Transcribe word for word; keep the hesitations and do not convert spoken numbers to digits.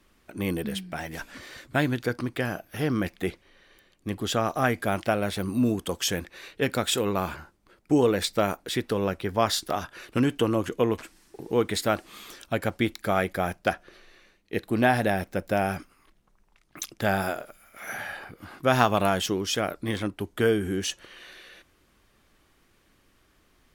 niin edespäin. Ja mä ihmettelen, että mikä hemmetti niin kuin saa aikaan tällaisen muutoksen. Ekaksi ollaan puolesta, sitten ollaankin vastaan. No nyt on ollut oikeastaan aika pitkä aika, että, että kun nähdään, että tämä, tämä vähävaraisuus ja niin sanottu köyhyys